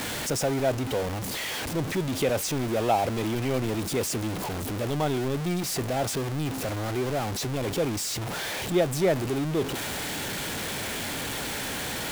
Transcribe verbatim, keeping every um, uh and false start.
salirà di tono. Non più dichiarazioni di allarme, riunioni e richieste di incontri. Da domani lunedì, se da ArcelorMittal non arriverà un segnale chiarissimo, le aziende dell'indotto